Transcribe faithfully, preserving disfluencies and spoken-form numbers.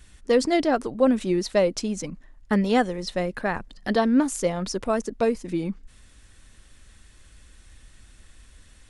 There is no doubt that one of you is very teasing, and the other is very crabbed, and I must say I'm surprised at both of you.